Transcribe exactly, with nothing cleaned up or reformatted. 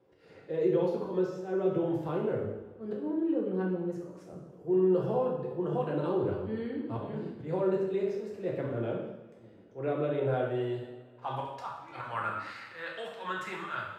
Eh, idag så kommer Sarah Dawn Finer. Undrar om hon är lugn och harmonisk också. Hon har, hon har den aura. Mm. Ja. Mm. Vi har en liten lek som vi ska leka med henne. Och ramlar in här vid halv åtta på morgonen. Eh, och om en timme